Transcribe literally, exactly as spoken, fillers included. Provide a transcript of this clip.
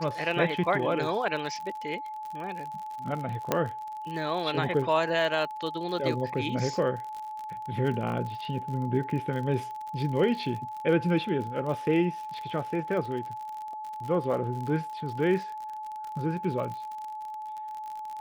umas era na Record? Horas. Não, era no S B T. Não era? Não era na Record? Não, lá na Record coisa... era Todo Mundo Odeia o Chris. Coisa na Record. Verdade, tinha Todo Mundo Odeia o Chris também, mas de noite? Era de noite mesmo. Era umas seis, acho que tinha umas seis até as oito. Duas horas, dois, tinha os dois, os dois episódios.